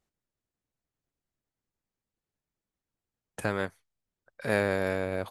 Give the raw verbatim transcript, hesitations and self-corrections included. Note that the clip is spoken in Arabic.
تمام. آه